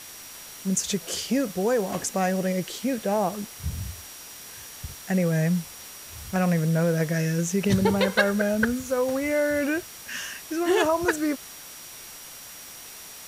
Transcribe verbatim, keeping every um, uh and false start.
And such a cute boy walks by holding a cute dog. Anyway, I don't even know who that guy is. He came into my apartment. It's so weird. He's one of the homeless people.